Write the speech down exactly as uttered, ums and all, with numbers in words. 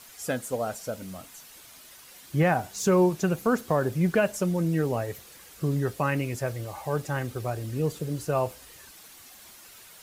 since the last seven months? Yeah. So to the first part, if you've got someone in your life who you're finding is having a hard time providing meals for themselves,